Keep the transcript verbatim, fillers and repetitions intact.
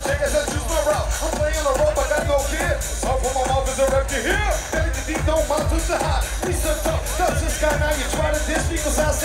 Chega, já desmorou. I'm playing a role, but I go here. Up on my mouth is a rep to here. Better to deep, don't mount to the high. We so tough, touch this guy now. You try to diss me, cause I